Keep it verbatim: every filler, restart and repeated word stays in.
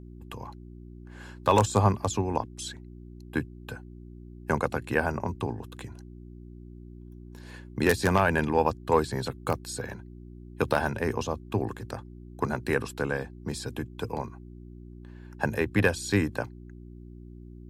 outoa. Talossahan asuu lapsi, tyttö, jonka takia hän on tullutkin. Mies ja nainen luovat toisiinsa katseen, jota hän ei osaa tulkita, kun hän tiedustelee, missä tyttö on. Hän ei pidä siitä,